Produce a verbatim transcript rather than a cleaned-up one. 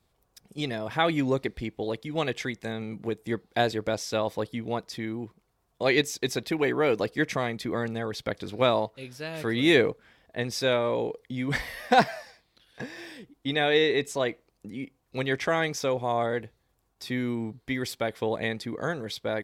you know, how you look at people. Like, you want to treat them with your as your best self. Like, you want to, like, it's it's a two-way road. Like, you're trying to earn their respect as well. Exactly. For you. And so you, you know, it, it's like you, when you're trying so hard to be respectful and to earn respect,